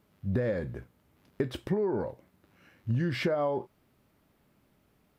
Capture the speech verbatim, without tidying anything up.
dead. It's plural. You shall